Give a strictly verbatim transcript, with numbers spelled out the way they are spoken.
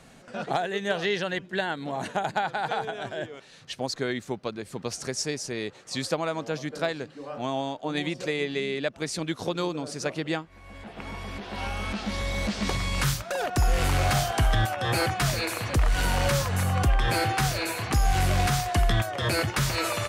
Ah, l'énergie, j'en ai plein, moi. Je pense qu'il ne faut pas, il faut pas stresser. C'est justement l'avantage du trail. On, on évite les, les, la pression du chrono, donc c'est ça qui est bien.